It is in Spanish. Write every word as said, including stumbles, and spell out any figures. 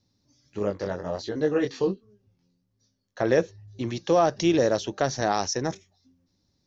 Durante la grabación de Grateful, Khaled invitó a Tyler a su casa a cenar.